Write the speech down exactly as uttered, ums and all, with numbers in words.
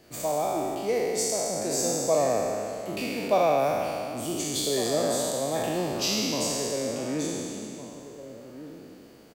falar o que é que está acontecendo no Paraná. Por que, que o Paraná, nos últimos três anos, o Paraná que não tinha uma Secretaria de Turismo,